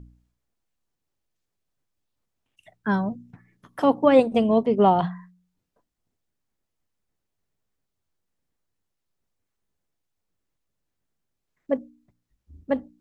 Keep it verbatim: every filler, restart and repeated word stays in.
เอาเข้าวคั่วยังจะงกอีกเหรอมันมัน